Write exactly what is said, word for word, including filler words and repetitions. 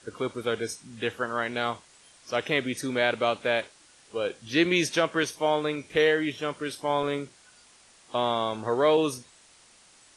The Clippers are just different right now. So I can't be too mad about that. But Jimmy's jumper is falling. Perry's jumper is falling. Um, Hero's